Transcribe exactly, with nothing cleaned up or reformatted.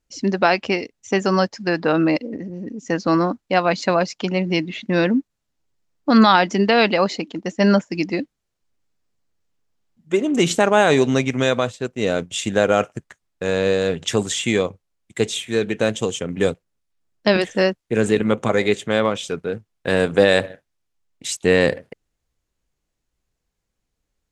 Şimdi belki sezon açılıyor, dövme e, sezonu yavaş yavaş gelir diye düşünüyorum. Onun haricinde öyle, o şekilde. Senin nasıl gidiyor? Benim de işler bayağı yoluna girmeye başladı ya. Bir şeyler artık e, çalışıyor. Birkaç iş birden çalışıyorum biliyorsun. Evet, evet. Biraz elime para geçmeye başladı. E, ve işte